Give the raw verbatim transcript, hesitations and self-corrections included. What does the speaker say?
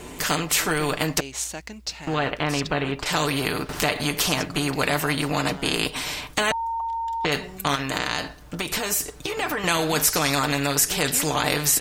come true and a second tab let anybody tell you that you can't be whatever you want to be. And I it on that because you never know what's going on in those kids' lives.